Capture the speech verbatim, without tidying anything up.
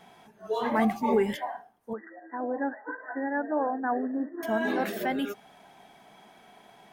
Mae'n hwyr, wrth llawer o hyder ar ôl naw niwton i orffen ei thesi.